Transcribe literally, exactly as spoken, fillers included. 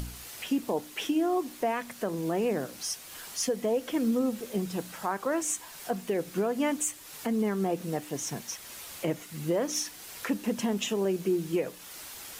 people peel back the layers so they can move into progress of their brilliance and their magnificence. If this could potentially be you,